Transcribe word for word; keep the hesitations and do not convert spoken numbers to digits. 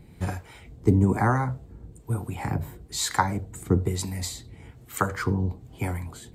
Uh, the new era where we have Skype for business, virtual hearings.